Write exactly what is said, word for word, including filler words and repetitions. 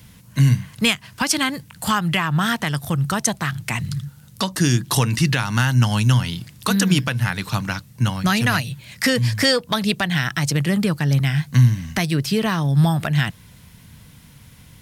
เนี่ยเพราะฉะนั้นความดราม่าแต่ละคนก็จะต่างกันก็คือคนที่ดราม่าน้อยหน่อยก็จะมีปัญหาในความรักน้อยน้อยหน่อยคือคือบางทีปัญหาอาจจะเป็นเรื่องเดียวกันเลยนะแต่อยู่ที่เรามองปัญหา